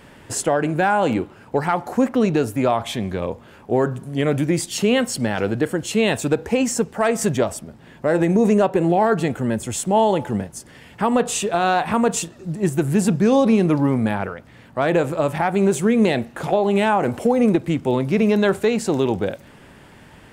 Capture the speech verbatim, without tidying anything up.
starting value, or how quickly does the auction go, or you know, do these chants matter, the different chants, or the pace of price adjustment, right? Are they moving up in large increments or small increments? How much, uh, how much is the visibility in the room mattering, right? Of, of having this ring man calling out and pointing to people and getting in their face a little bit.